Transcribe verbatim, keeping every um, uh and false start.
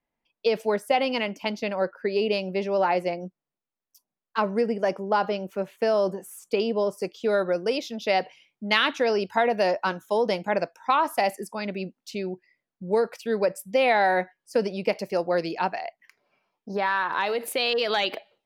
if we're setting an intention or creating, visualizing a really like loving, fulfilled, stable, secure relationship, naturally part of the unfolding, part of the process is going to be to work through what's there so that you get to feel worthy of it. Yeah, I would say like